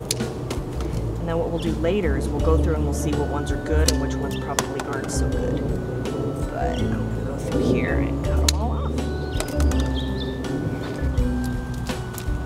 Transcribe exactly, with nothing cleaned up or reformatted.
And then what we'll do later is we'll go through and we'll see what ones are good and which ones probably aren't so good. But I'm going to go through here and cut them all off.